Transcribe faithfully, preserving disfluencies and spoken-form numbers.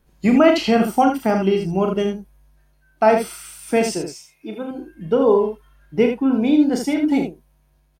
You might hear font families more than typefaces, even though they could mean the same thing.